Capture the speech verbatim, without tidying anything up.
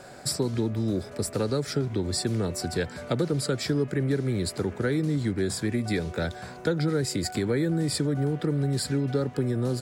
до двух, пострадавших до восемнадцати. Об этом сообщила премьер-министр Украины Юлия Свириденко. Также российские военные сегодня утром нанесли удар по неназванному